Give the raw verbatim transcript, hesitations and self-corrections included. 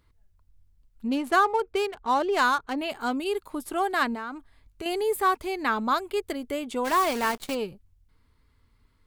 નિઝામુદ્દીન ઔલિયા અને અમીર ખુસરોના નામ તેની સાથે નામાંકિત રીતે જોડાયેલા છે.